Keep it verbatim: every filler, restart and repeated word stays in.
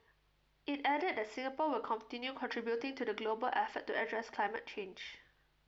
It added that Singapore will continue contributing to the global effort to address climate change